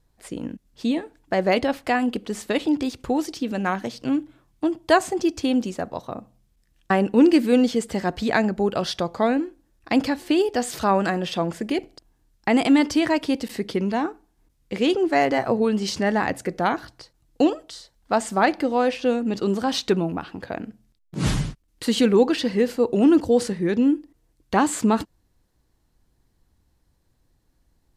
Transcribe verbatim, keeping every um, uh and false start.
ziehen. Hier bei Weltaufgang gibt es wöchentlich positive Nachrichten und das sind die Themen dieser Woche. Ein ungewöhnliches Therapieangebot aus Stockholm, ein Café, das Frauen eine Chance gibt, eine M R T-Rakete für Kinder, Regenwälder erholen sich schneller als gedacht und was Waldgeräusche mit unserer Stimmung machen können. Psychologische Hilfe ohne große Hürden, das macht